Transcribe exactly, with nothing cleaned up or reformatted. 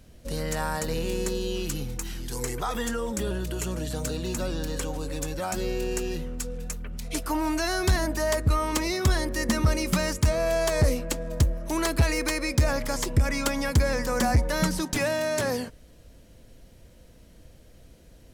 Te la leí. Tú mi Babylon Girl, tu sonrisa angelical, eso fue que me tragué. Y como un demente con mi mente te manifesté. Una Cali baby girl, casi caribeña girl, doradita en su piel.